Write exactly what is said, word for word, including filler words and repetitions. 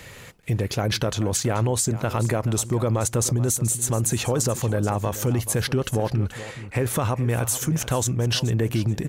In der Kleinstadt Los Llanos sind nach Angaben des Bürgermeisters mindestens zwanzig Häuser von der Lava völlig zerstört worden. Helfer haben mehr als fünftausend Menschen in der Gegend